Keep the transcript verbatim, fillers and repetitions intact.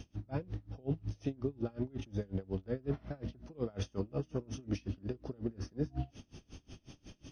Ben Home Single Language üzerine buradaydım. Belki Pro versiyondan sorunsuz bir şekilde kurabilirsiniz.